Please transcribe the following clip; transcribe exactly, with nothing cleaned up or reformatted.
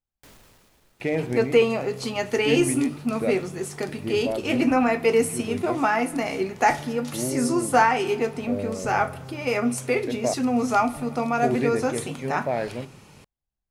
Eu tenho, eu tinha três novelos desse cupcake, ele não é perecível, mas né, ele tá aqui, eu preciso usar ele, eu tenho que usar porque é um desperdício não usar um fio tão maravilhoso assim, tá?